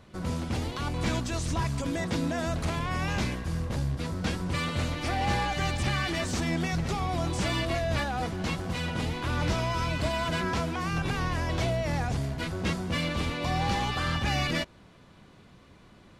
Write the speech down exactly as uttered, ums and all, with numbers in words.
I feel just like committing a crime. Every time you see me going somewhere, I know I'm going out of my mind, yeah. Oh, my baby.